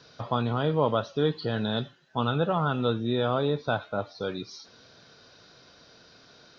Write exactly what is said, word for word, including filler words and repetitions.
ناخوانی‌های وابسته به کرنل مانند راه‌اندازی‌های سخت افزاری است.